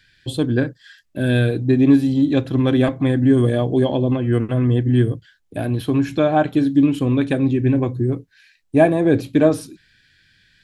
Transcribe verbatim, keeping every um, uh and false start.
olsa bile e, dediğiniz yatırımları yapmayabiliyor veya o alana yönelmeyebiliyor. Yani sonuçta herkes günün sonunda kendi cebine bakıyor. Yani evet biraz